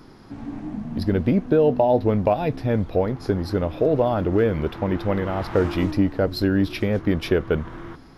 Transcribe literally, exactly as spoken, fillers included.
He's going to beat Bill Baldwin by ten points, and he's going to hold on to win the twenty twenty NASCAR G T Cup Series Championship. And